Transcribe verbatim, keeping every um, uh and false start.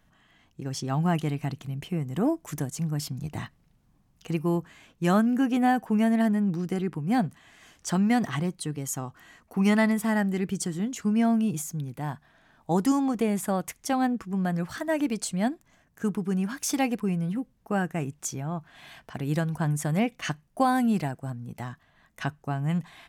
이것이 영화계를 가리키는 표현으로 굳어진 것입니다. 그리고 연극이나 공연을 하는 무대를 보면 전면 아래쪽에서 공연하는 사람들을 비춰주는 조명이 있습니다. 어두운 무대에서 특정한 부분만을 환하게 비추면 그 부분이 확실하게 보이는 효과가 있지요. 바로 이런 광선을 각광이라고 합니다. 각광은